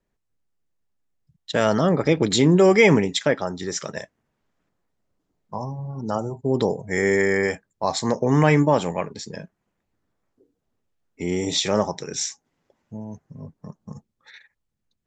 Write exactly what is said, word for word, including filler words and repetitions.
じゃあなんか結構人狼ゲームに近い感じですかね。ああ、なるほど。へえ。あ、そのオンラインバージョンがあるんですね。ええ、知らなかったです。うんうんうんうん。